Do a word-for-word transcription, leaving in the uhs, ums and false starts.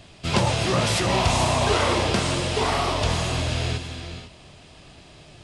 Oppression!